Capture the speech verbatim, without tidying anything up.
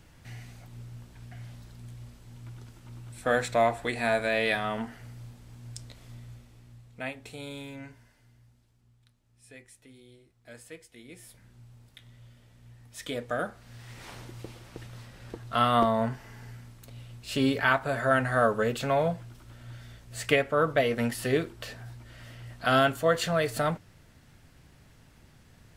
First off, we have a um, nineteen sixties Skipper. Um, she, I put her in her original Skipper bathing suit. Uh, unfortunately, some